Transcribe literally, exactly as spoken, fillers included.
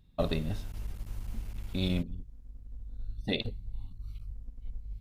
Martínez. Y sí,